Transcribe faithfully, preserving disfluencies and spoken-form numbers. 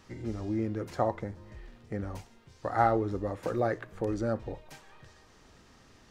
You know, we end up talking, you know, for hours about, for, like, for example,